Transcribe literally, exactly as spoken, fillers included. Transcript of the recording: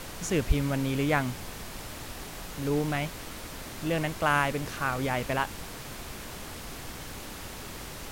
สื่อพิมพ์วันนี้หรือยังรู้ไหมเรื่องนั้นกลายเป็นข่าวใหญ่ไปละ